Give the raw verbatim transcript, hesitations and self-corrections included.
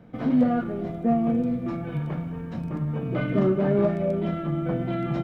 Love me, babe. It's on my way.